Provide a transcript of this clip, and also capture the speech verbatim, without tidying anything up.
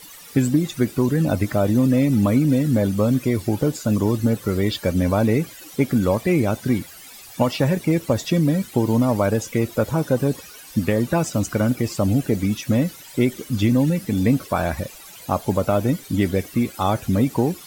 इस बीच विक्टोरियन अधिकारियों ने मई में मेलबर्न के होटल संगरोध में प्रवेश करने वाले एक लौटे यात्री और शहर के पश्चिम में कोरोना वायरस के तथाकथित डेल्टा संस्करण के समूह के बीच में एक जीनोमिक लिंक पाया है। आपको बता दें, ये व्यक्ति आठ मई को